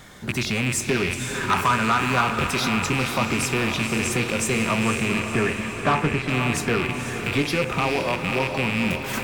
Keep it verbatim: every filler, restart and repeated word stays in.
Petition any spirits. I find a lot of y'all petitioning too much fucking spirits just for the sake of saying I'm working with a spirit. Stop petitioning any spirit. Get your power up, work on you.